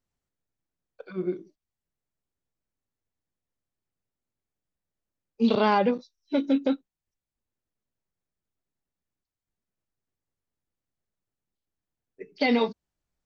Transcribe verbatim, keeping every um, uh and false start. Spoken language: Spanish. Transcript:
Mm, raro. Que no.